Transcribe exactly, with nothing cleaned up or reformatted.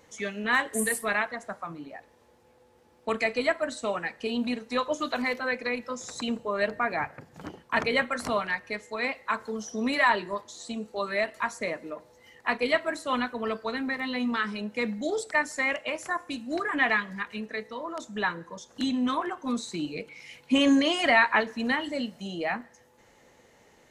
un desbarate hasta familiar. Porque aquella persona que invirtió con su tarjeta de crédito sin poder pagar, aquella persona que fue a consumir algo sin poder hacerlo, aquella persona, como lo pueden ver en la imagen, que busca ser esa figura naranja entre todos los blancos y no lo consigue, genera al final del día